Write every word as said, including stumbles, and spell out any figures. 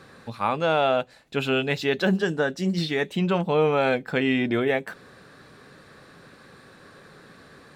懂行的，就是那些真正的经济学听众朋友们可以留言。